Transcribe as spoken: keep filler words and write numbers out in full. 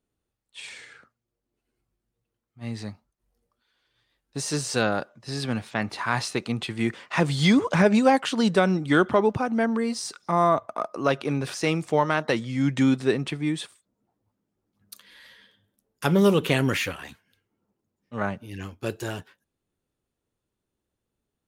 Amazing. This is uh this has been a fantastic interview. Have you have you actually done your Prabhupada memories uh uh, like in the same format that you do the interviews? I'm a little camera shy. Right. You know, but uh